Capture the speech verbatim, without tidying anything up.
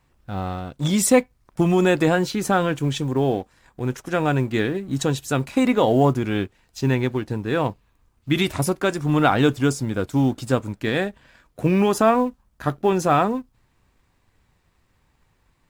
아, 이색 부문에 대한 시상을 중심으로 오늘 축구장 가는 길 이천십삼 K리그 어워드를 진행해 볼 텐데요. 미리 다섯 가지 부문을 알려드렸습니다. 두 기자분께. 공로상, 각본상,